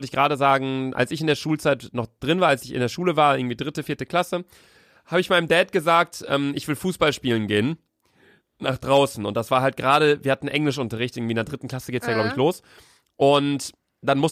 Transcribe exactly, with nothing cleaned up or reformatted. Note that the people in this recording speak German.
ich gerade sagen, als ich in der Schulzeit noch drin war, als ich in der Schule war, irgendwie dritte, vierte Klasse, habe ich meinem Dad gesagt, ähm, ich will Fußball spielen gehen. Nach draußen. Und das war halt gerade, wir hatten Englischunterricht, irgendwie in der dritten Klasse geht's ja, glaube ich, los. Und dann musste